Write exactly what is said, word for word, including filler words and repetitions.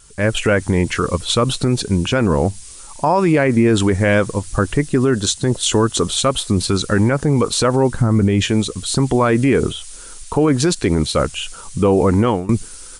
abstract nature of substance in general, all the ideas we have of particular distinct sorts of substances are nothing but several combinations of simple ideas, coexisting in such, though unknown,